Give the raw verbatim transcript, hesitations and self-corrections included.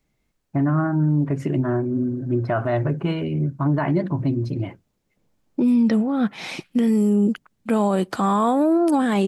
Thế nó thực sự là mình trở về với cái hoang dại nhất của mình chị nhỉ. Ừ, đúng rồi. Nên rồi có ngoài